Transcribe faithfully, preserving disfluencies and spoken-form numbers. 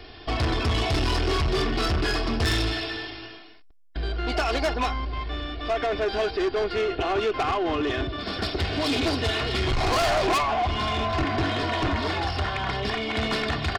你打他干什么？他刚才偷写东西，然后又打我脸。我明白。